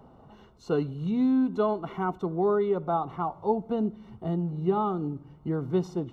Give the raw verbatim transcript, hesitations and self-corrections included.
So you don't have to worry about how open and young your visage